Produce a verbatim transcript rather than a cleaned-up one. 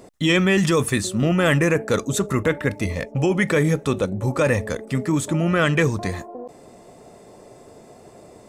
ये मेल जॉबफिश मुंह में अंडे रखकर उसे प्रोटेक्ट करती है, वो भी कई हफ्तों तक भूखा रहकर, क्योंकि उसके मुंह में अंडे होते हैं।